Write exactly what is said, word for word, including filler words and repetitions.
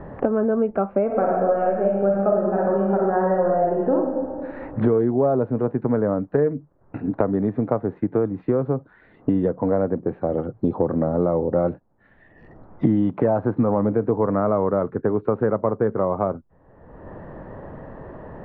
Tomando mi café para poder después comenzar con mi jornada laboral. ¿Y tú? Yo igual, hace un ratito me levanté, también hice un cafecito delicioso y ya con ganas de empezar mi jornada laboral. ¿Y qué haces normalmente en tu jornada laboral? ¿Qué te gusta hacer aparte de trabajar?